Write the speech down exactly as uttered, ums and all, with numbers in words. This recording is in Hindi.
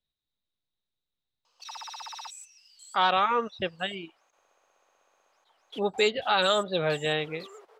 आराम से भाई, वो पेज आराम से भर जाएंगे।